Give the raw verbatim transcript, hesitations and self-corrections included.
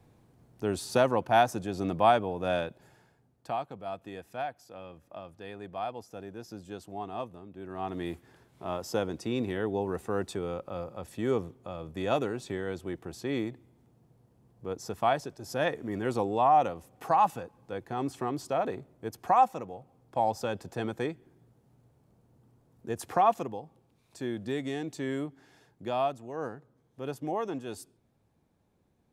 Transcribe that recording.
There's several passages in the Bible that talk about the effects of, of daily Bible study. This is just one of them. Deuteronomy uh, seventeen here. We'll refer to a, a, a few of, of the others here as we proceed. But suffice it to say, I mean, there's a lot of profit that comes from study. It's profitable, Paul said to Timothy. It's profitable to dig into God's Word, but it's more than just